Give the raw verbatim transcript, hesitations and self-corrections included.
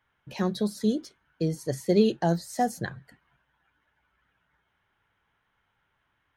The council seat is the city of Cessnock.